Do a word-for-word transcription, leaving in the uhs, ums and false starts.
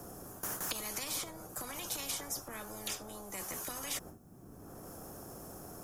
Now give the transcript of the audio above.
In addition, communications problems mean that the Polish